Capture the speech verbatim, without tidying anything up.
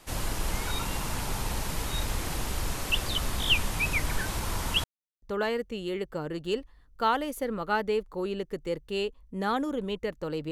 தொள்ளாயிரத்து ஏழுக்கு அருகில் காலேசர் மகாதேவ் கோயிலுக்கு தெற்கே நானூறு மீட்டர் தொலைவில்